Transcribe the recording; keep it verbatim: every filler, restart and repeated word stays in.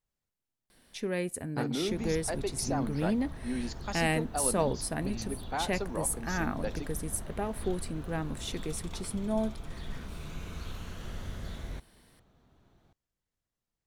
Saturates and then sugars, which is in green, and salt. So I need to check this out because it's about fourteen grams of sugars, which is not